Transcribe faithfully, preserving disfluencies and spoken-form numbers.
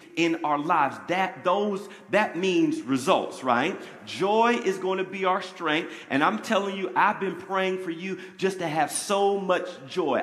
in our lives. That those that means results, right? Joy is going to be our strength. And I'm telling you, I've been praying for you just to have so much joy.